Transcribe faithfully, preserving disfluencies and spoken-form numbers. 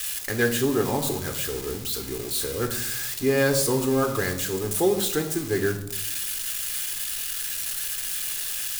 And their children also have children, said the old sailor. Yes, those were our grandchildren, full of strength and vigor.